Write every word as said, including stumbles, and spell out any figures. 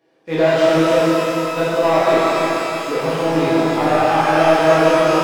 إلى شيء تتراكم لحصولها على أعلى